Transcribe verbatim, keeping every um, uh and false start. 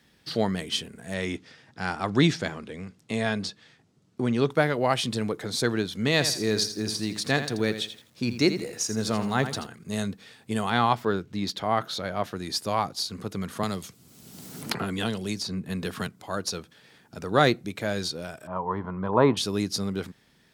formation, a uh, a refounding. And when you look back at Washington, what conservatives miss is is the extent to which he did this in his own lifetime. And, you know, I offer these talks, I offer these thoughts and put them in front of um, young elites in, in different parts of uh, the right because, uh, or even middle-aged elites in the different